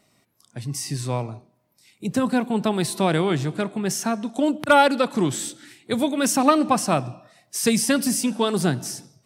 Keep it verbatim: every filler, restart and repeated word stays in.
A gente se isola. Então eu quero contar uma história hoje, eu quero começar do contrário da cruz. Eu vou começar lá no passado, seiscentos e cinco anos antes.